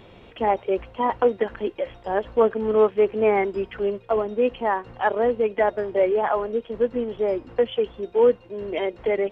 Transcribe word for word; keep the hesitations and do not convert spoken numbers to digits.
کاتێک تا ئەو دقەی ئێستاش وەک مرۆڤێک نەیاندی توین ئەوەندەی کە ڕێزێک دابنرە یا ئەوەندەی کە ببینژێ بەشێکی بۆ